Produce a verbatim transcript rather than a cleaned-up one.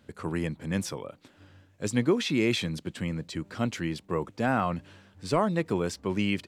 the Korean Peninsula. As negotiations between the two countries broke down, Tsar Nicholas believed